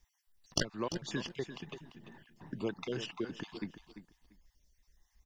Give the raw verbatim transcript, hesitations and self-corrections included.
I have long suspected that most people